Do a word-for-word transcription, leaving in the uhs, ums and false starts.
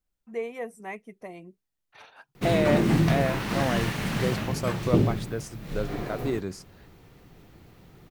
cadeias, né, que tem. É, é, não, é responsável pela parte dessas, das brincadeiras.